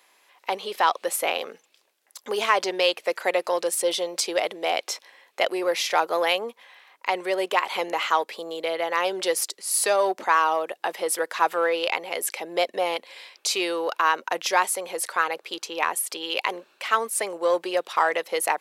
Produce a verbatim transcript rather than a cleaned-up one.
And he felt the same. We had to make the critical decision to admit that we were struggling and really get him the help he needed. And I'm just so proud of his recovery and his commitment to um, addressing his chronic P T S D. And counseling will be a part of his